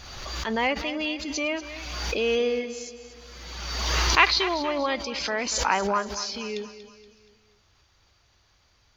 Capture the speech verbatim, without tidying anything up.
another thing we need to do is, actually what we want to do first, I want to